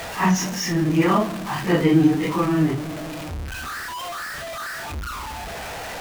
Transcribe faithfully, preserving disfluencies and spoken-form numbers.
ascendió hasta teniente coronel.